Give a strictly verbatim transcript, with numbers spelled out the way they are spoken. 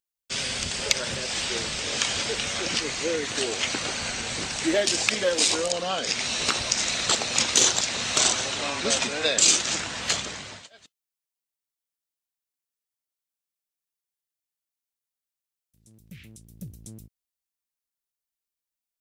This was very cool. You had to see that with your own eyes. Look at that.